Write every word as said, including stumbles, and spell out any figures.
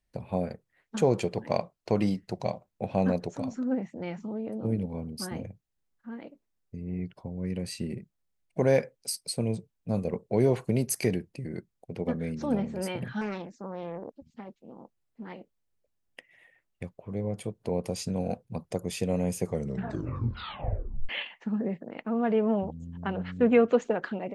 はい。あ、蝶々とはい。か鳥とかおあ、花とか、そうそうですね。そういうのも。そういうのがあるんですはい。ね。はい。えー、かわいらしい。これ、そその、なんだろう、お洋服につけるっていうことがあ、そうメインになるですね。んですかね。はい。そういうタイプの。はい。いや、これはちょっと私の全く知らない世界なんで。うそうですね。あんまりーもう、あの、副ん。業としては考えて